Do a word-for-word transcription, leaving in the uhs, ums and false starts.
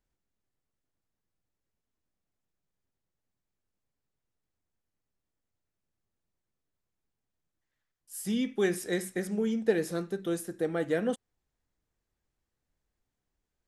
Sí, pues es, es muy interesante todo este tema. Ya no